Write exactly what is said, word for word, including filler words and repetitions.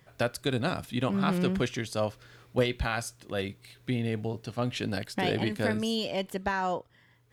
that's good enough. You don't mm-hmm. have to push yourself way past like being able to function next right. day. Because and for me, it's about